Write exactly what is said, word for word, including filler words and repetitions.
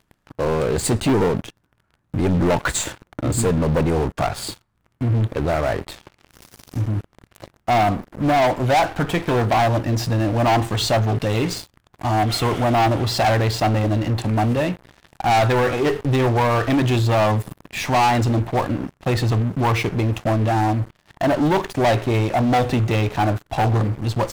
or a city road being blocked and mm-hmm. said nobody will pass. Mm-hmm. Is that right? Mm-hmm. Um, no, that particular violent incident, it went on for several days. Um, so it went on, it was Saturday, Sunday, and then into Monday. Uh, there were it, there were images of shrines and important places of worship being torn down, and it looked like a, a multi-day kind of pogrom is what